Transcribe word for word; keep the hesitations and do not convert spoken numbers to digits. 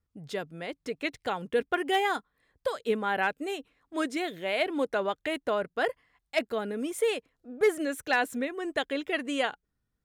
جب میں ticket counter پر گیا تو امارات نے مجھے غیر متوقع طور پر اکانومی سے بزنس کلاس میں منتقل کر دیا۔